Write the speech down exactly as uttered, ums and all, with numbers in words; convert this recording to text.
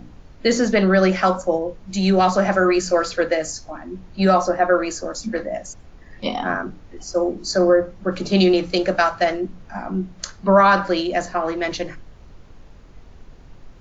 this has been really helpful. Do you also have a resource for this one? Do you also have a resource for this? Yeah. Um, so so we're we're continuing to think about then um, broadly, as Holly mentioned,